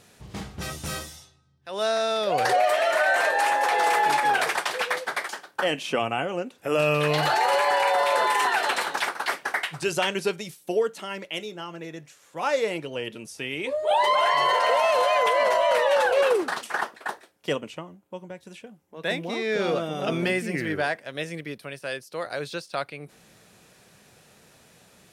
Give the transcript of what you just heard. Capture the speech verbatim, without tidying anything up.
Hello. And Sean Ireland. Hello. Designers of the four-time Emmy-nominated Triangle Agency. Caleb and Sean, welcome back to the show. Welcome, Thank welcome. you. Amazing Thank you. to be back. Amazing to be at twenty-sided store. I was just talking